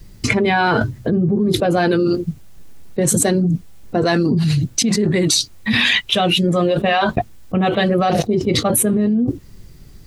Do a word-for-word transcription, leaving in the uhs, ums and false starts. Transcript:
Ich kann ja ein Buch nicht bei seinem, wie ist das denn, bei seinem Titelbild judgen so ungefähr. Und habe dann gesagt, okay, ich gehe trotzdem hin.